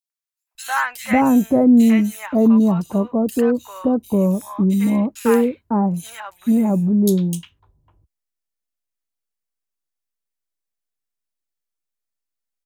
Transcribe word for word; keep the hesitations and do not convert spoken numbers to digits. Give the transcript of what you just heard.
Bánkẹ́ni ẹni àkọ́kọ́ tó kẹ́kọ̀ọ́ ìmọ̀ A I ní abúlé wọn.